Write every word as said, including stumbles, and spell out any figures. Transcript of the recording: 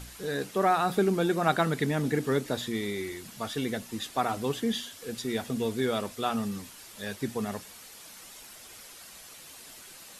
Ε, τώρα, αν θέλουμε λίγο να κάνουμε και μια μικρή προέκταση, Βασίλη, για τις παραδόσεις έτσι, αυτών των δύο αεροπλάνων ε, τύπων αεροπλάνων.